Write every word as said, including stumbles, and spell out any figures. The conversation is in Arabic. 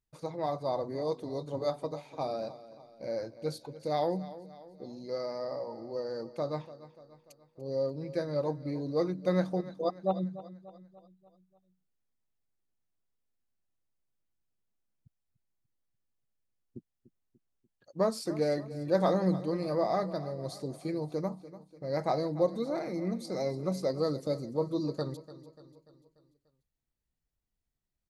فتح معرض العربيات، والواد ربيع فتح آه، آه، الديسكو بتاعه. وال- آه، وبتاع ده. ومين تاني يا ربي؟ والواد التاني اخوه الصغير. بس جا- جات عليهم الدنيا بقى، كانوا مستلفين وكده. فجات عليهم برضه زي نفس نفس الأجواء اللي فاتت برضه اللي كانوا.